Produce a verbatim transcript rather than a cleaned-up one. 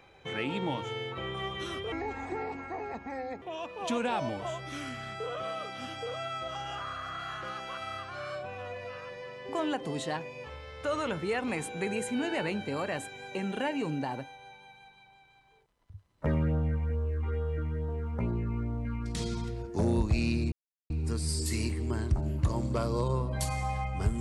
Reímos. Lloramos. Con la tuya. Todos los viernes de diecinueve a veinte horas en Radio UNDAB. Huguito Sigma con vagón.